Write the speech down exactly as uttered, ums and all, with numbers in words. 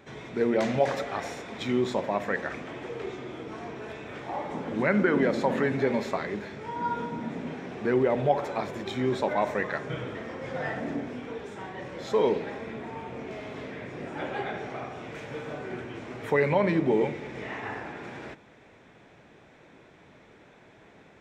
they were mocked as Jews of Africa. When they were suffering genocide, they were mocked as the Jews of Africa. So, for a non-Igbo,